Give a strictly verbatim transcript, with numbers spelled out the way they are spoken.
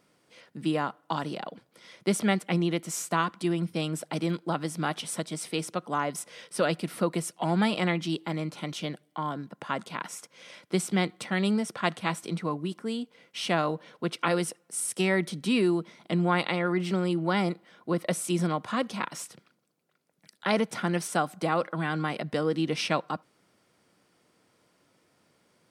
via audio. This meant I needed to stop doing things I didn't love as much, such as Facebook Lives, so I could focus all my energy and intention on the podcast. This meant turning this podcast into a weekly show, which I was scared to do and why I originally went with a seasonal podcast. I had a ton of self-doubt around my ability to show up